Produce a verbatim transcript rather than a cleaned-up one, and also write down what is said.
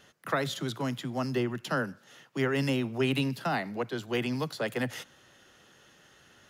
Christ who is going to one day return. We are in a waiting time. What does waiting look like? And if